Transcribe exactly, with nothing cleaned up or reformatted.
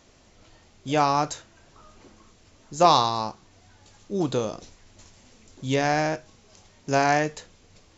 yat za would yet let